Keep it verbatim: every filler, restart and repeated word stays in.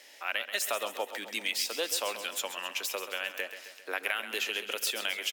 è stata un po' più dimessa del solito, insomma non c'è stata ovviamente la grande celebrazione che c'è